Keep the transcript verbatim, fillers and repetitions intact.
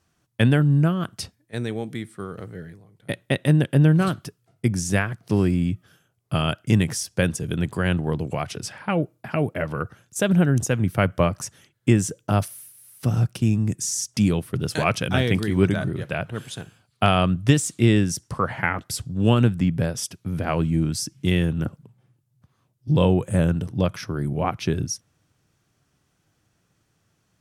And they're not. And they won't be for a very long time. And, and, and they're not exactly uh, inexpensive in the grand world of watches. How, however, seven hundred seventy-five bucks is a fucking steal for this watch. And I, I think you would agree with that. one hundred percent. Um, this is perhaps one of the best values in low-end luxury watches.